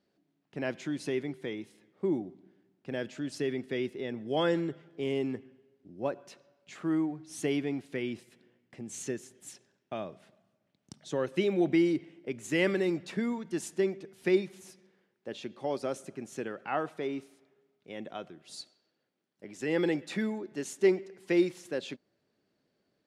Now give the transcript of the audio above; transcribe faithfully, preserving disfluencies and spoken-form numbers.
can have true saving faith? Who can have true saving faith? And one, in what true saving faith consists of. So our theme will be examining two distinct faiths that should cause us to consider our faith and others. Examining two distinct faiths that should